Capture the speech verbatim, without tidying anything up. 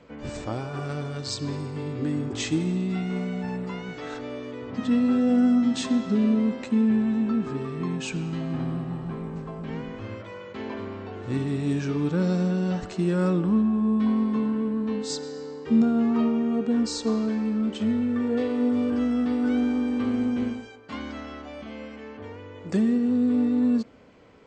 Faz-me mentir diante do que vejo e jurar que a luz não abençoe o dia. Desde